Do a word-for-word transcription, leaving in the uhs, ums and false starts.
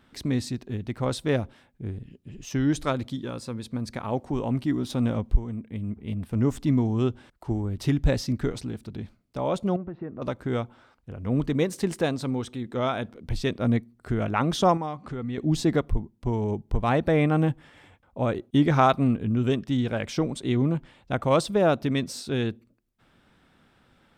Det kan også være øh, søgestrategier, altså hvis man skal afkode omgivelserne og på en, en, en fornuftig måde kunne tilpasse sin kørsel efter det. Der er også nogle patienter, der kører, eller nogle demenstilstande, som måske gør, at patienterne kører langsommere, kører mere usikker på, på, på vejbanerne, og ikke har den nødvendige reaktionsevne. Der kan også være demens, øh,